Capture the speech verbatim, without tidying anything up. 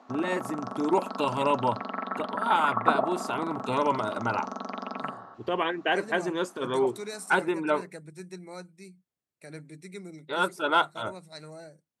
لازم تروح كهربا ك وقعد بقى بُص عامل لهم الكهربا م ملعب، وطبعًا أنت عارف حازم يا اسطى لو الدكتور يا اسطى حازم الدكاترة اللي لو كانت بتدّي المواد دي، كانت بتيجي من يا القسم اسطى بتاع لأ. كهربا في حلوان.